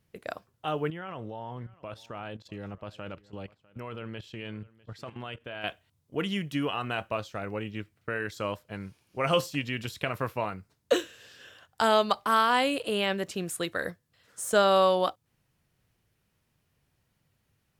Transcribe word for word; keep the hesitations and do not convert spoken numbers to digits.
to go. Uh, when you're on a long bus ride, so you're on a bus ride up to like northern Michigan or something like that, what do you do on that bus ride? What do you do to prepare yourself? And what else do you do just kind of for fun? um, I am the team sleeper. So